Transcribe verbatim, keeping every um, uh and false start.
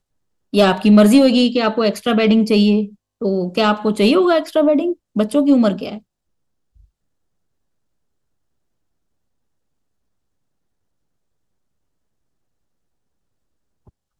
या आपकी मर्जी होगी कि आपको एक्स्ट्रा बेडिंग चाहिए। तो क्या आपको चाहिए होगा एक्स्ट्रा बेडिंग? बच्चों की उम्र क्या है?